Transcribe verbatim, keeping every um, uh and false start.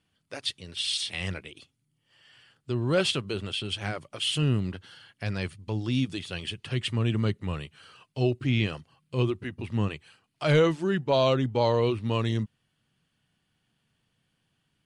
That's insanity. The rest of businesses have assumed, and they've believed these things. It takes money to make money. O P M, other people's money. Everybody borrows money.